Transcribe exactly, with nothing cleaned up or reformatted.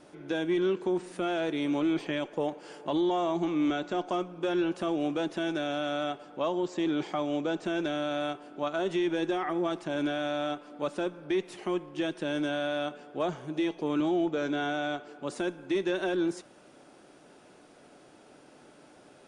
بالكفار ملحق. اللهم تقبل توبتنا واغسل حوبتنا وأجب دعوتنا وثبت حجتنا واهد قلوبنا وسدد ألسنتنا